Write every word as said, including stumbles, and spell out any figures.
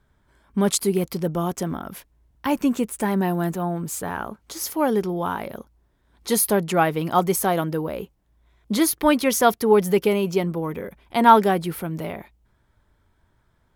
Much to get to the bottom of. I think it's time I went home, Sal. Just for a little while. Just start driving. I'll decide on the way. Just point yourself towards the Canadian border, and I'll guide you from there.